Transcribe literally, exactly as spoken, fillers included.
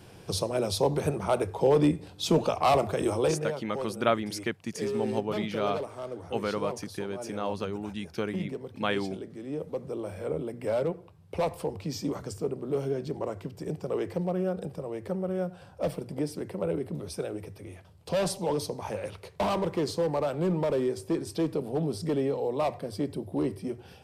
S takým ako zdravým skepticizmom hovorí, že overovať si tie veci naozaj u ľudí, ktorí majú platform kiisii wax kasta oo loo hagaajiyo maraakibta intana way ka marayaan intana way ka marayaan afarta gees way ka marayaan way ka buuxsanayaan way ka tagayaan toos ma uga soo baxay ceelka waxa markay soo maraan nin maraya state of homeless geliya oo laabkan siito Kuwait iyo